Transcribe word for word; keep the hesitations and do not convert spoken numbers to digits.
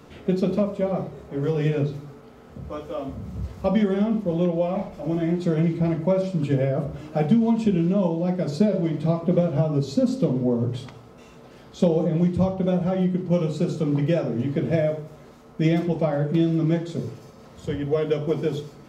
It's a tough job. It really is. But um, I'll be around for a little while. I want to answer any kind of questions you have. I do want you to know, like I said, we talked about how the system works. So, and we talked about how you could put a system together. You could have the amplifier in the mixer. So you'd wind up with this